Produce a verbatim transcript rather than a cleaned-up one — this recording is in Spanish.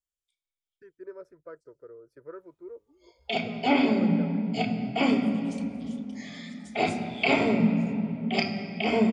Sí, tiene más impacto, pero si fuera el futuro, no va a haber cambio.